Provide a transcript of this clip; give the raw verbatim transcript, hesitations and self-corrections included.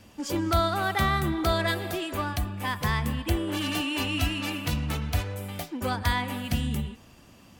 당신 뭐랑 뭐랑 비과 가이리 과 아이리